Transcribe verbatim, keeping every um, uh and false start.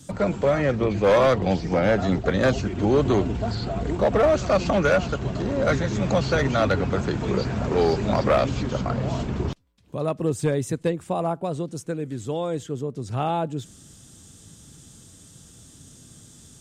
A campanha dos órgãos, né, de imprensa e tudo, cobrar uma situação dessa, porque a gente não consegue nada com a prefeitura. Um abraço, até mais. Falar para você aí, você tem que falar com as outras televisões, com os outros rádios.